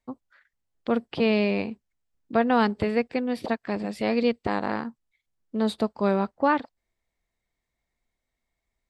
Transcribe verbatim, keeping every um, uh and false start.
¿no? Porque, bueno, antes de que nuestra casa se agrietara, nos tocó evacuar.